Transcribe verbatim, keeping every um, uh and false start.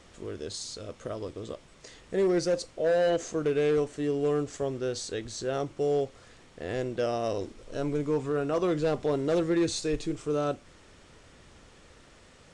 where this uh, parabola goes up. Anyways, that's all for today. Hopefully you learned from this example, and uh, I'm going to go over another example in another video. Stay tuned for that.